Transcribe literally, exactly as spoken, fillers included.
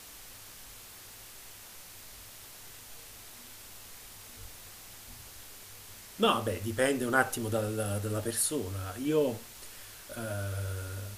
No, beh, dipende un attimo dal- dalla persona. Io eh,